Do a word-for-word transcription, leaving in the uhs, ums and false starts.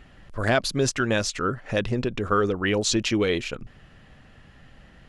Perhaps Mister Nestor had hinted to her the real situation.